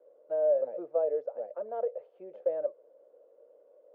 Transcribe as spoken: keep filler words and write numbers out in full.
uh, right. Foo Fighters. Right. I, I'm not a huge right. fan of